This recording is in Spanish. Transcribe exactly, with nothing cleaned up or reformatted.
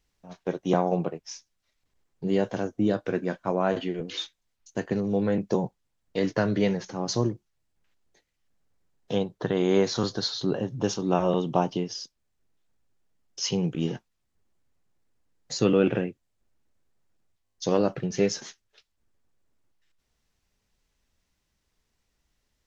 Ah, perdía hombres, día tras día perdía caballos, hasta que en un momento él también estaba solo, entre esos desos- desolados valles sin vida. Solo el rey, solo la princesa.